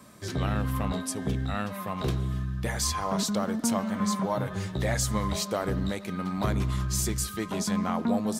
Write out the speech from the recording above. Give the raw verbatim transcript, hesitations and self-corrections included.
Learn from them till we earn from them. That's how I started talking this water. That's when we started making the money. Six figures and not one was